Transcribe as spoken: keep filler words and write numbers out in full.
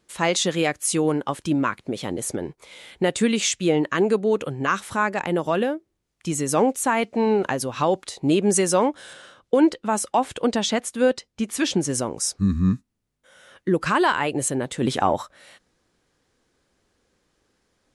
falsche Reaktion auf die Marktmechanismen. Natürlich spielen Angebot und Nachfrage eine Rolle, die Saisonzeiten, also Haupt-, Nebensaison und, was oft unterschätzt wird, die Zwischensaisons. Mhm. Lokale Ereignisse natürlich auch.